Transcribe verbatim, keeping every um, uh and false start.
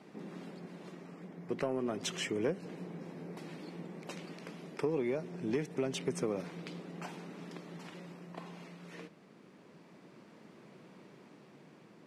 Bu tomondan chiqish yo'li. To'g'riga lift bilan chiqib ketsa bo'ladi.